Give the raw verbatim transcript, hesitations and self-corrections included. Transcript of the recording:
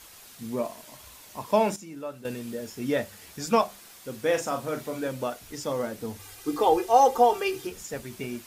Bro, I can't see London in there, so yeah, it's not the best I've heard from them, but it's alright though. We can't, we all can't make hits every day.